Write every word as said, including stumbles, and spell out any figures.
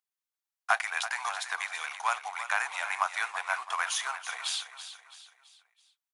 Aquí les tengo este vídeo, el cual publicaré mi animación de Naruto versión tres.